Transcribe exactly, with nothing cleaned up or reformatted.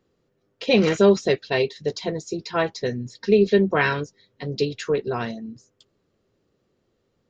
King has also played for the Tennessee Titans, Cleveland Browns, and Detroit Lions.